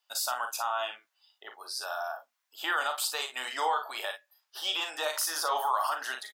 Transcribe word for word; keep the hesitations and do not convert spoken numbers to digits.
the summertime. It was uh, here in upstate New York. We had heat indexes over one hundred